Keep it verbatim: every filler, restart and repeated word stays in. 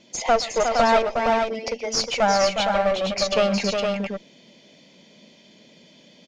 has replied brightly to this charge in exchange with